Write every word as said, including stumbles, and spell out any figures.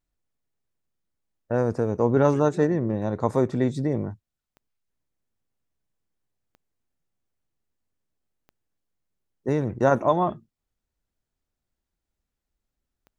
Evet, evet. O biraz daha şey değil mi? Yani kafa ütüleyici değil mi? Değil mi? Ya ama